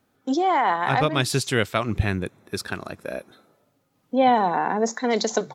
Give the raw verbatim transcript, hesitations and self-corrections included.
Yeah. I, I bought was, my sister a fountain pen that is kind of like that. Yeah, I was kind of disappointed